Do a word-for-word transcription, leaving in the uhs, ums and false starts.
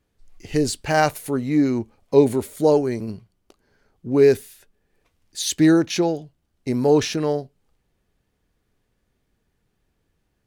his path for you overflowing with spiritual, emotional,